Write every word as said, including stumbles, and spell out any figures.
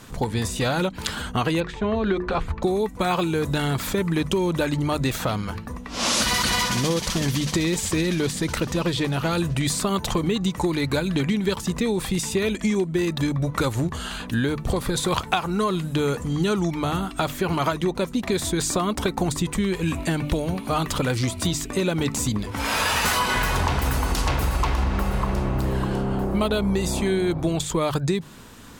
provinciale. En réaction, le CAFCO parle d'un faible taux d'alignement des femmes. Notre invité, c'est le secrétaire général du Centre médico-légal de l'Université officielle U O B de Bukavu. Le professeur Arnold Nyaluma affirme à Radio Okapi que ce centre constitue un pont entre la justice et la médecine. Madame, Messieurs, bonsoir. Des